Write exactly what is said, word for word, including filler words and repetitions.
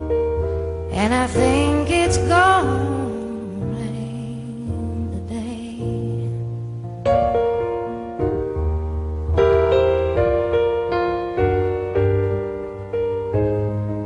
and I think it's gonna rain today.